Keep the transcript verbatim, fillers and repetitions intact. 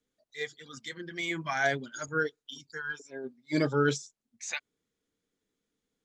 if it was given to me by whatever ethers or the universe,